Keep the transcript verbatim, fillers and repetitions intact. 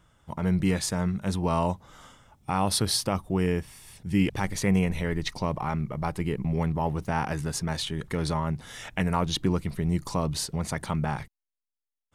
I'm in B S M as well. I also stuck with the Pakistani and Heritage Club. I'm about to get more involved with that as the semester goes on, and then I'll just be looking for new clubs once I come back.